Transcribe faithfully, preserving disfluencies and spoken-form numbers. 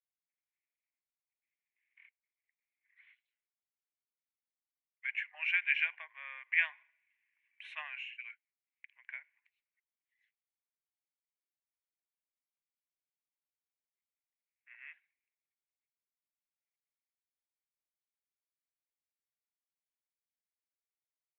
Mais tu mangeais déjà pas euh, bien. Sain, je dirais. Ok. Mhm.